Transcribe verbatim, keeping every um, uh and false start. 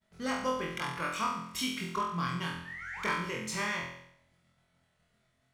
และบ่เป็นการกระทำที่ผิดกฎหมายนั้นการเล่นแชร์